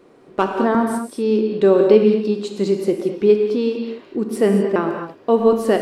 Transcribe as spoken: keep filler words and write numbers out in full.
patnáct do devíti čtyřiceti pěti u centra ovoce